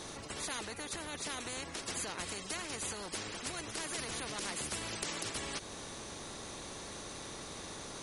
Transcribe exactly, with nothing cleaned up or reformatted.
شنبه تا چهارشنبه ساعت ده صبح منتظر شما هستیم.